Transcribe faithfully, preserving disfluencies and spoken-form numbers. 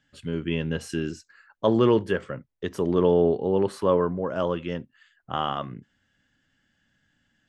movie, and this is a little different. It's a little a little slower, more elegant. Um,